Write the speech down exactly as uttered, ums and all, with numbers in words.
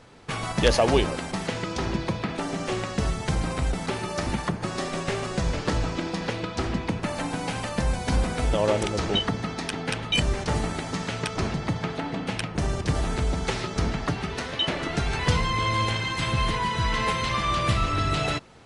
يسويهم. نوراني مفهوم.